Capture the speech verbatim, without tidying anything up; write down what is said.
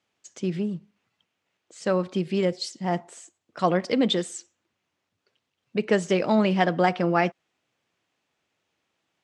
T V. So T V that sh- had colored images because they only had a black and white